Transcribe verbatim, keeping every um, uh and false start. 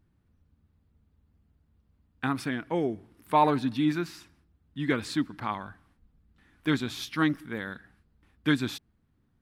And I'm saying, oh, followers of Jesus, you got a superpower. There's a strength there. There's a